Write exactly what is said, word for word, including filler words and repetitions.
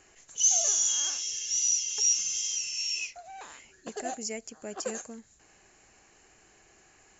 и как взять ипотеку